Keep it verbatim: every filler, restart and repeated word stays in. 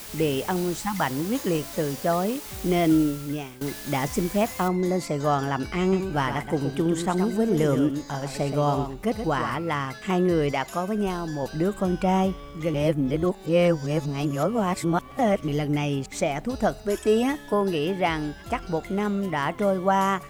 bị ông Sáu Bảnh quyết liệt từ chối, nên Nhạn đã xin phép ông lên Sài Gòn làm ăn và đã cùng chung sống với Lượm ở Sài Gòn. Kết quả là hai người đã có với nhau một đứa con trai. Em để đuốc ghê em ngày nhối qua mất thì lần này sẽ thú thật với tía. Cô nghĩ rằng chắc một năm đã trôi qua